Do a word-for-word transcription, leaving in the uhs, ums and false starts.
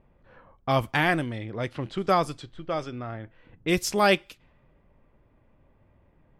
of anime, like from two thousand to two thousand nine, it's like